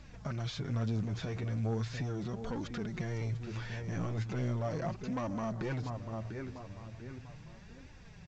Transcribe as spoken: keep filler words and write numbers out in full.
And I, should, and I just been taking a more serious approach to the game and understand like I, my my ability.